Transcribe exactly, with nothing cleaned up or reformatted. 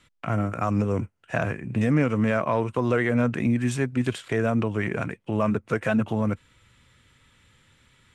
Aynen, anladım. Yani bilemiyorum ya, Avrupalılar genelde İngilizce bilir şeyden dolayı, yani kullandıkları kendi kullanıp